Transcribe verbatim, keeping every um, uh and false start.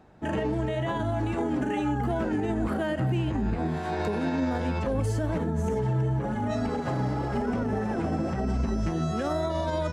remunerado ni un rincón ni un jardín con mariposas.